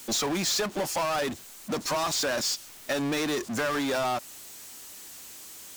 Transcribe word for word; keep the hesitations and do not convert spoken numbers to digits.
So we simplified the process and made it very uh,